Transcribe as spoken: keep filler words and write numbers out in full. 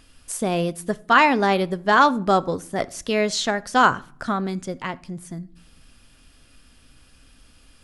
Say it's the firelight of the valve bubbles that scares sharks off, commented Atkinson.